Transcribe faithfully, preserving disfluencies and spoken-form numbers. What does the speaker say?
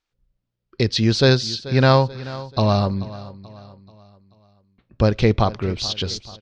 its uses, you know. Um, but K-pop groups just